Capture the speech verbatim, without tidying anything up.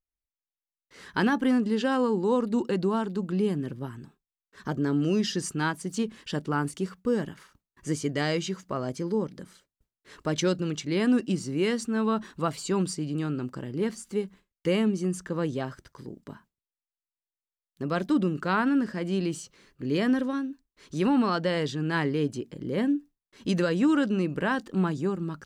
Она принадлежала лорду Эдуарду Гленнервану, одному из шестнадцати шотландских пэров, заседающих в Палате лордов, почетному члену известного во всем Соединенном Королевстве Темзинского яхт-клуба. На борту Дункана находились Гленнерван, его молодая жена леди Элен и двоюродный брат майор Мак